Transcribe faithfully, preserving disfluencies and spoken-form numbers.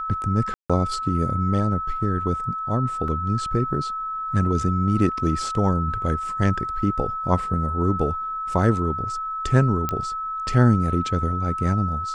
At the Mikhailovsky, a man appeared with an armful of newspapers and was immediately stormed by frantic people offering a ruble, five rubles, ten rubles, tearing at each other like animals.